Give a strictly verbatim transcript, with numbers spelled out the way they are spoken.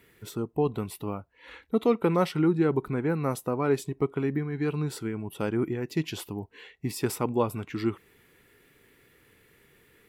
свое подданство. Но только наши люди обыкновенно оставались непоколебимо верны своему царю и отечеству, и все соблазны чужих